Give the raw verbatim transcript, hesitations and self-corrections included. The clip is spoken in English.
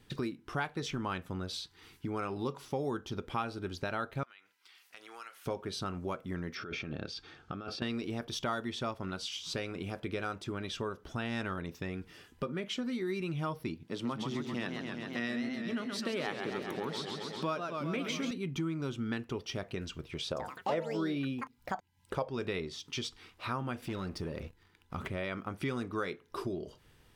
Basically, practice your mindfulness. You want to look forward to the positives that are coming, and you want to focus on what your nutrition is. I'm not saying that you have to starve yourself. I'm not saying that you have to get onto any sort of plan or anything, but make sure that you're eating healthy as much as you can. And, you know, stay active, of course, but make sure that you're doing those mental check-ins with yourself every couple of days. Just, how am I feeling today? Okay, I'm, I'm feeling great. Cool.